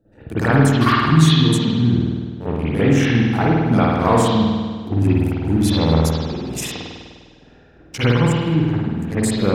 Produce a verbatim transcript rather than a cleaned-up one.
begannen zu sprießen und zu blühen, und die Menschen eilten nach draußen, um den Frühsommer zu genießen. Tschaikowski hat im Fenster